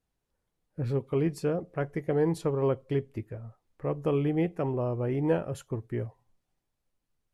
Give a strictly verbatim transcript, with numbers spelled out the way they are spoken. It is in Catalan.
Es localitza pràcticament sobre l'eclíptica, prop del límit amb la veïna Escorpió.